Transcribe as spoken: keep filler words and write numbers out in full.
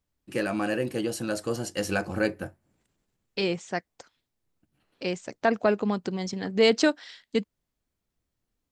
que la manera en que ellos hacen las cosas es la correcta. Exacto, exacto, tal cual como tú mencionas. De hecho, yo